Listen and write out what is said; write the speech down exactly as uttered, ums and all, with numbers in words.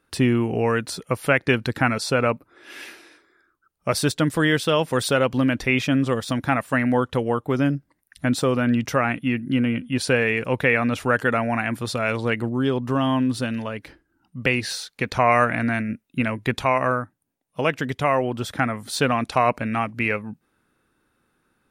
to, or it's effective to kind of set up a system for yourself or set up limitations or some kind of framework to work within. And so then you try, you you know, you say, okay, on this record, I want to emphasize like real drums and like bass guitar, and then, you know, guitar, electric guitar will just kind of sit on top and not be a